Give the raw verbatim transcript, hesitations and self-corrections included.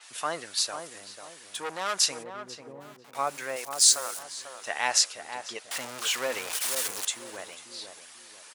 confined himself in, to announcing Padre Passanha to ask him to get things ready for the two weddings.